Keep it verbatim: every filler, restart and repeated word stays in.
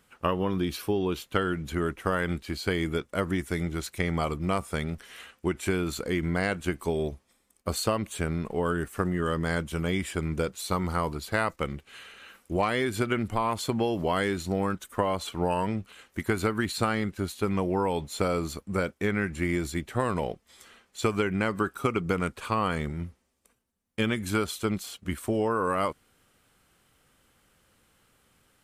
are one of these foolish turds who are trying to say that everything just came out of nothing, which is a magical assumption or from your imagination that somehow this happened. Why is it impossible? Why is Lawrence Krauss wrong? Because every scientist in the world says that energy is eternal. So there never could have been a time in existence before or out